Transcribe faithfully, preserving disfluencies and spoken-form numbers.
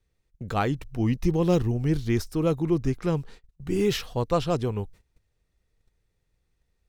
Guide বইতে বলা রোমের রেস্তোরাঁগুলো দেখলাম বেশ হতাশাজনক।